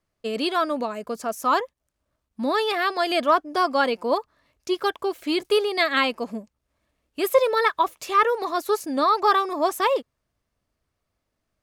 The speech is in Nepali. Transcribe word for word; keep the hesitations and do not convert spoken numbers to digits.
हेरिरहनुभएको छ, सर? म यहाँ मैले रद्द गरेको टिकटको फिर्ती लिन आएको हुँ। यसरी मलाई अफ्ठ्यारो महसुस नगराउनुहोस् है।